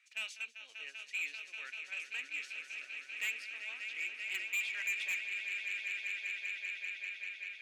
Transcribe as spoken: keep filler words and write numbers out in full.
Tell Simple Biz to use the WordPress menu system. Thanks for watching, and be sure to check